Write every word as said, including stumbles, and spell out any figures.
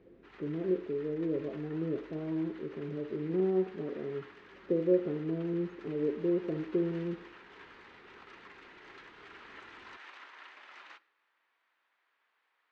Cannot need to worry about money at all. You can have enough, like uh, stable finance. I would do something